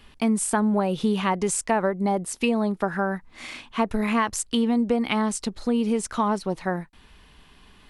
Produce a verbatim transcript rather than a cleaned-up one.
In some way he had discovered Ned's feeling for her, had perhaps even been asked to plead his cause with her.